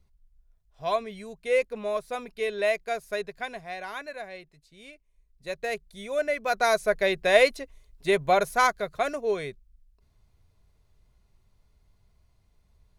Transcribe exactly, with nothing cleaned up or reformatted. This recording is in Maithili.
हम यूकेक मौसमकेँ लय कऽ सदिखन हैरान रहैत छी जतय कियो नहि बता सकैत अछि जे वर्षा कखन होयत।